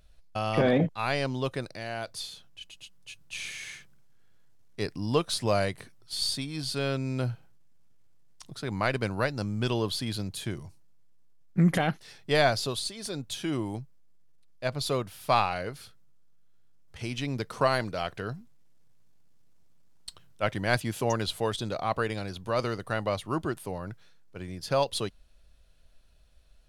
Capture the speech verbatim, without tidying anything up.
Um, okay. I am looking at, it looks like season, looks like it might have been right in the middle of season two. Okay. Yeah, so season two, episode five, Paging the Crime Doctor. Doctor Matthew Thorne is forced into operating on his brother, the crime boss Rupert Thorne, but he needs help, so he